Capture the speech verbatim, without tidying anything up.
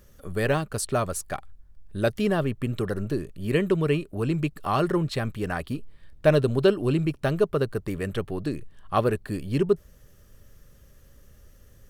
Vera Caslavska, லத்தீனாவைப் பின்தொடர்ந்து இரண்டு முறை ஒலிம்பிக் ஆல் ரவுண்ட் சாம்பியனாகி, தனது முதல் ஒலிம்பிக் தங்கப் பதக்கத்தை வென்றபோது அவருக்கு இருபத்து